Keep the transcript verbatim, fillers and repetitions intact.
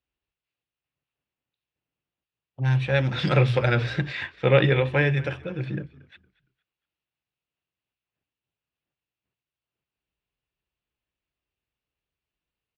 أنا مش عارف أنا رف أنا في رأيي الرفاهية دي تختلف يعني.